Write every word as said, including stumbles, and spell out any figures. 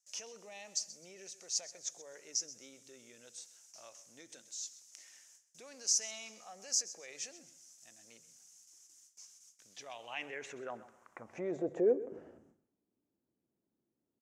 Kilograms, meters per second square is indeed the units of newtons. Doing the same on this equation, and I need to draw a line there so we don't confuse the two.